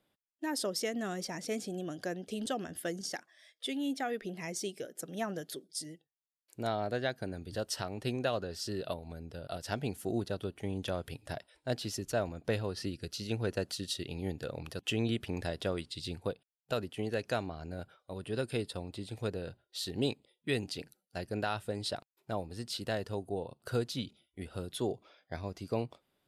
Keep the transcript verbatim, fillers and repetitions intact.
那首先呢，想先请你们跟听众们分享均一教育平台是一个怎么样的组织。那大家可能比较常听到的是呃我们的呃产品服务叫做均一教育平台，那其实在我们背后是一个基金会在支持营运的，我们叫均一平台教育基金会。到底均一在干嘛呢？呃、我觉得可以从基金会的使命愿景来跟大家分享。那我们是期待透过科技与合作，然后提供